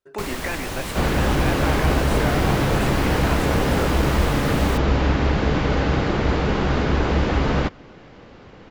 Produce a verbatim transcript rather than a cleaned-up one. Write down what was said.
不仅占领了小镇，还大量的希尔瓦克训练大城镇。